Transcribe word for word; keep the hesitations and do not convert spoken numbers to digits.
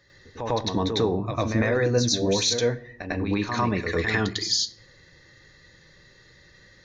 portmanteau of Maryland's Worcester and Wicomico counties.